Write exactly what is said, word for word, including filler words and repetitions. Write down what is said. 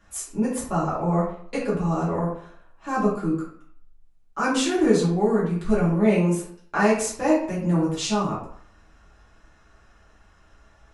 mitzvah or Ichabod or Habakkuk. I'm sure there's a word you put on rings. I expect they'd know at the shop.